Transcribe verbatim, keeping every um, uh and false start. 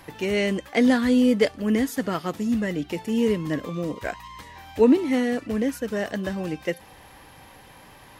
كان العيد مناسبة عظيمة لكثير من الأمور، ومنها مناسبة أنه للتذكير